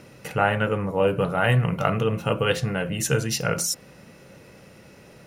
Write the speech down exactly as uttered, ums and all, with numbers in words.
kleineren Räubereien und anderen Verbrechen erwies er sich als